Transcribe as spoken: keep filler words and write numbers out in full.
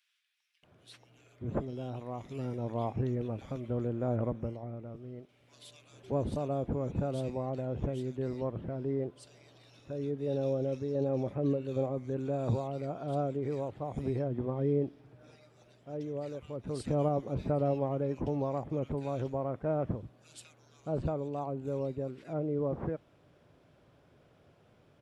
بسم الله الرحمن الرحيم. الحمد لله رب العالمين، والصلاة والسلام على سيد المرسلين سيدنا ونبينا محمد بن عبد الله وعلى آله وصحبه أجمعين. أيها الإخوة الكرام، السلام عليكم ورحمة الله وبركاته. أسأل الله عز وجل أن يوفق